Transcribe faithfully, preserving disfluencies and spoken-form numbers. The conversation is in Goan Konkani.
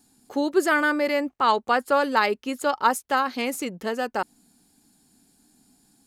खूब जाणां मेरेन पावपाचो लायकीचो आसता हें सिद्ध जाता.